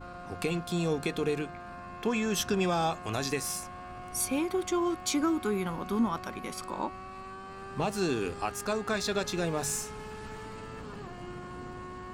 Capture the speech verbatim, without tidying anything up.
保険金を受け取れるという仕組みは同じです。制度上違うというのはどのあたりですか？まず扱う会社が違います。